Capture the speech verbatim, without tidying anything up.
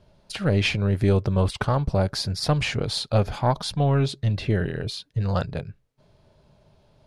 Restoration revealed the most complex and sumptuous of Hawksmoor's interiors in London.